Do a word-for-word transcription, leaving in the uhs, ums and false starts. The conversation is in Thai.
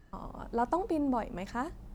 เราต้องบินบ่อยไหมคะ